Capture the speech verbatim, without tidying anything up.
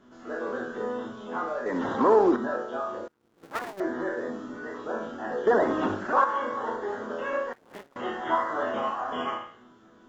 Little biscuits covered in smooth milk chocolate. Dripping, sixpence and a shilling.